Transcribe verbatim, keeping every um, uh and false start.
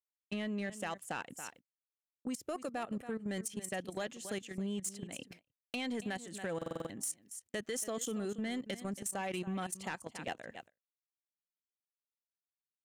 and near South Sides. We spoke about improvements he said the legislature needs to make, and his message for Lillians, that this social movement is one society must tackle together.